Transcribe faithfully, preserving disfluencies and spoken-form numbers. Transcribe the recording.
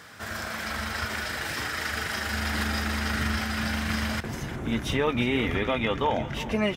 이 지역이 외곽이어도 시키는